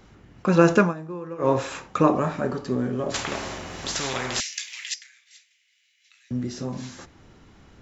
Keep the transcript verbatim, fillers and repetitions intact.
Cause last time I go a lot of club lah. I go to a lot of club, so I listen to all this kind of R and B song.